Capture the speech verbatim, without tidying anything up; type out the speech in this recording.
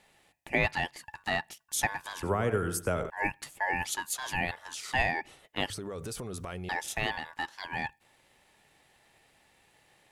project that some of those writers that worked for since he was in his show actually wrote. This one was by Neil Simon that he wrote.